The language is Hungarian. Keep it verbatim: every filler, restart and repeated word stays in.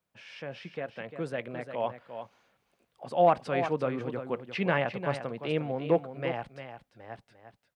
sikertelen közegnek a, az arca is odaül, hogy akkor csináljátok azt, amit én mondok, mert, mert, mert, mert.